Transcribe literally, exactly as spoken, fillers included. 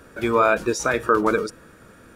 to uh, decipher what it was